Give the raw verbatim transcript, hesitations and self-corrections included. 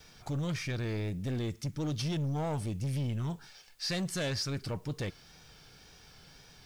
conoscere delle tipologie nuove di vino senza essere troppo tecnici.